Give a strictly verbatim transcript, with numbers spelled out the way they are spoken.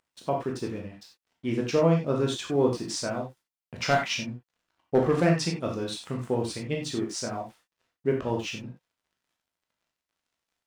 operative in it, either drawing others towards itself, attraction, or preventing others from forcing into itself, repulsion.